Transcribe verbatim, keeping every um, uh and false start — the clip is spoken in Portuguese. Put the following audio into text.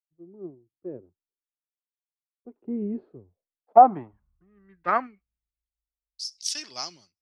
Mano, pera. Pra que isso? Sabe? Me dá. Sei lá, mano.